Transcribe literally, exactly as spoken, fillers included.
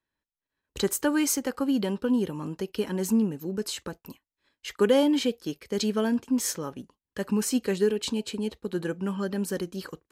Představuji si takový den plný romantiky a nezní mi vůbec špatně. Škoda jen, že ti, kteří Valentín slaví, tak musí každoročně činit pod drobnohledem zarytých odpůrců.